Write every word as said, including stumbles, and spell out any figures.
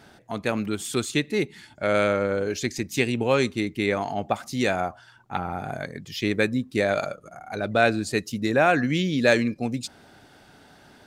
en termes de société. Euh, je sais que c'est Thierry Breuil qui est, qui est en, en partie à, à, chez Evadic qui est à, à la base de cette idée-là. Lui, il a une conviction